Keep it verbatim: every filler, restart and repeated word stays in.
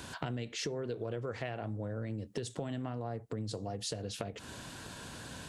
I make sure that whatever hat I'm wearing at this point in my life brings a life satisfaction.